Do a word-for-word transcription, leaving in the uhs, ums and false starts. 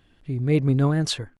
She made me no answer.